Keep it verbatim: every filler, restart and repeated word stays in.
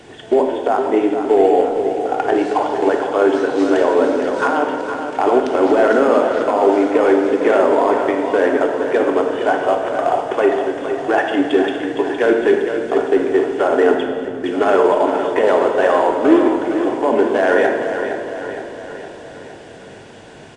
What does that mean for uh, any possible exposure that we may already have had? And also, where on earth are we going to go? I've been saying as the government set up uh, places, refuges for people to go to, and I think it's, uh, the answer is no on the scale that they are moving people from this area.